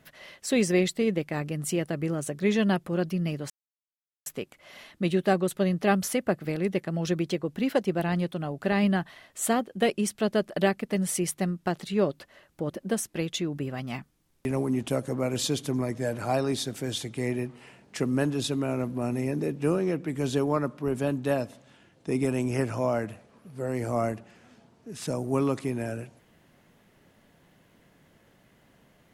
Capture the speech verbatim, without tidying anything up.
со извештаи дека агенцијата била загрижена поради недостиг. Меѓутоа, господин Трамп сепак вели дека можеби ќе го прифати барањето на Украина сад да испратат ракетен систем Патриот под да спречи убивање. You know, when you talk about a system like that, highly sophisticated, tremendous amount of money, and they're doing it because they want to prevent death. They're getting hit hard, very hard. So we're looking at it.